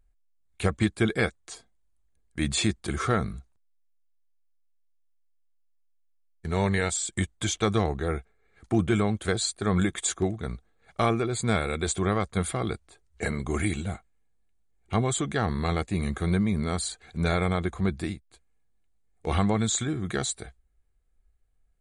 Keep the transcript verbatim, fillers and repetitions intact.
Kapitel ett. Vid Kittelsjön. I Narnias yttersta dagar bodde långt väster om Lyktskogen, alldeles nära det stora vattenfallet, en gorilla. Han var så gammal att ingen kunde minnas när han hade kommit dit, och han var den slugaste.